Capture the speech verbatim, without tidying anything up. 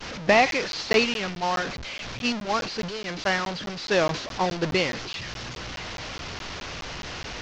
Back at Stadium Mark, he once again found himself on the bench.